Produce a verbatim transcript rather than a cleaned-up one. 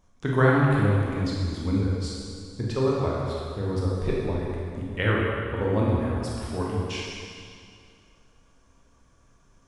The ground came up against these windows, until at last there was a pit like the area of a London house before each.